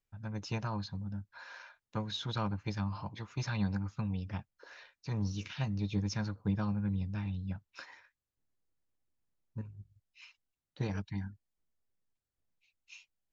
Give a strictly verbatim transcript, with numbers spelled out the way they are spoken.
那个街道什么的都塑造的非常好，就非常有那个氛围感，就你一看你就觉得像是回到那个年代一样。嗯，对呀，对呀。